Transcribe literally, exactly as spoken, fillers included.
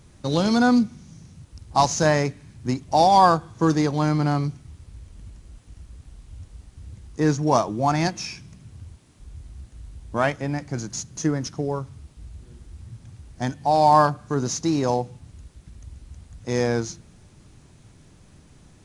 aluminum, I'll say the R for the aluminum is what? One inch? Right? Isn't it? Because it's two inch core. And R for the steel is